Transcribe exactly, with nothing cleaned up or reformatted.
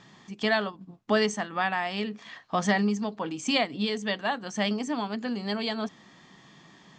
Ni siquiera lo puede salvar a él, o sea, el mismo policía. Y es verdad, o sea, en ese momento el dinero ya no